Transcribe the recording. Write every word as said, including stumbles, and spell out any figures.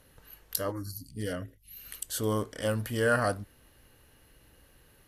That was, yeah. So, and Pierre had